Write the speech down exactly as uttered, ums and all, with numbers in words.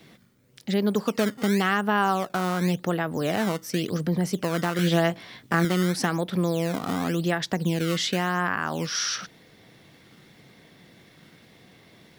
že jednoducho ten, ten nával uh, nepoľavuje, hoci už by sme si povedali, že pandémiu samotnú uh, ľudia až tak neriešia a už